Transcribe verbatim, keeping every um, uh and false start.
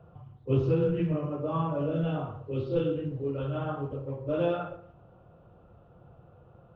وسلم رمضان لنا وسلمه لنا متقبلا